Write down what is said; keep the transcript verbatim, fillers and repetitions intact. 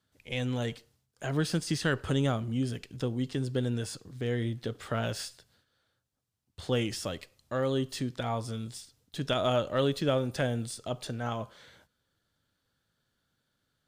And like ever since he started putting out music, The Weeknd's been in this very depressed place. Like early two thousands, two thousand, uh, early twenty tens up to now.